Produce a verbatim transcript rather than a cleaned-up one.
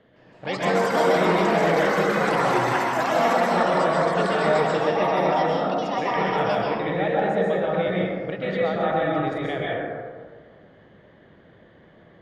British